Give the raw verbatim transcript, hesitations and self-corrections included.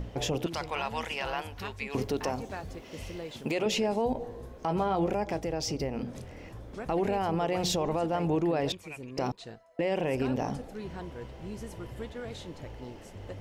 sortutako laborria lantu bihurtuta. Gerosiago, ama aurrak atera ziren. Aurra amaren sorbaldan burua eskuta, leher eginda.